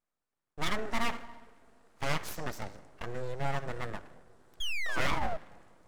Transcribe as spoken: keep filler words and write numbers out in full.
നിരന്തര tax message എന്ന് ഇമെയിലൊന്നുമില്ലല്ലോ.